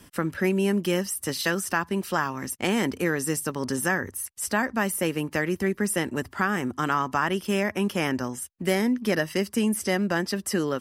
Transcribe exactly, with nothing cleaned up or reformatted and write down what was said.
From premium gifts to show-stopping flowers and irresistible desserts, start by saving thirty-three percent with Prime on all body care and candles. Then get a fifteen-stem bunch of tulips